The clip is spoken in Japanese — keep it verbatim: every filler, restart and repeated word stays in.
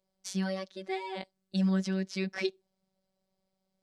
塩焼きで芋焼酎食い